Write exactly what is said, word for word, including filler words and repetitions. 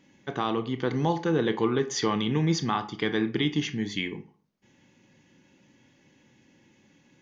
Cataloghi per molte delle collezioni numismatiche del British Museum.